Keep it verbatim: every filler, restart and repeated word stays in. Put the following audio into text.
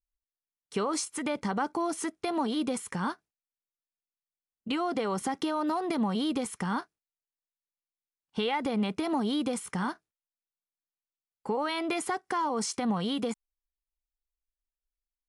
教室でタバコを吸ってもいいですか？寮でお酒を飲んでもいいですか？部屋で寝てもいいですか？公園でサッカーをしてもいいですか？